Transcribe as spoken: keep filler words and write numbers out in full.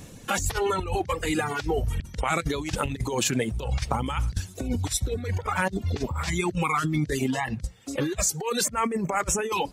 Kasang ng loob ang kailangan mo para gawin ang negosyo na ito. Tama? Kung gusto may paraan, kung ayaw maraming dahilan. And last bonus namin para sa'yo,